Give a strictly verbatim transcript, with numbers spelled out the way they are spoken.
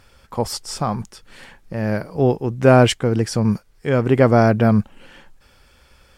kostsamt. Eh, och, och där ska liksom övriga världen